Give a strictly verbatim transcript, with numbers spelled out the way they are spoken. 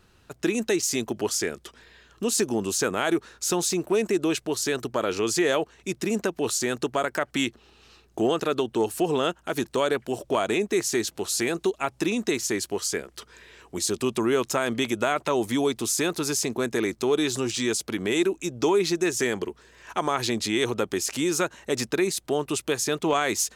trinta e cinco por cento. No segundo cenário, são cinquenta e dois por cento para Josiel e trinta por cento para Capi. Contra doutor Furlan, a vitória por quarenta e seis por cento a trinta e seis por cento. O Instituto Real Time Big Data ouviu oitocentos e cinquenta eleitores nos dias primeiro e dois de dezembro. A margem de erro da pesquisa é de três pontos percentuais,